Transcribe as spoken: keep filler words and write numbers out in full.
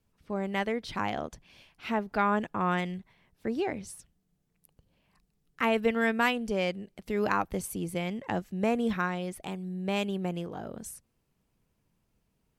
for another child have gone on for years. I have been reminded throughout this season of many highs and many, many lows.